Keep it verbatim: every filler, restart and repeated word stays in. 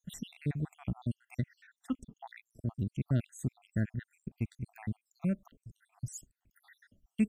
短い過ごし方ができるかなと思います。で、